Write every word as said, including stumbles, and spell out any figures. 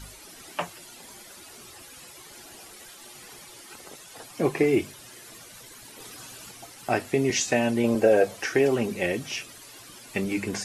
Okay, I finished sanding the trailing edge, and you can see